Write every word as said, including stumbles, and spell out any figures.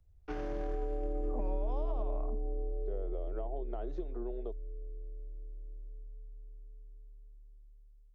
哦，对的，然后男性之中的